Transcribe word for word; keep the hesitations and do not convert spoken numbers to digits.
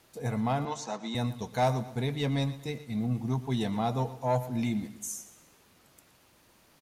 Los hermanos habían tocado previamente en un grupo llamado Off Limits.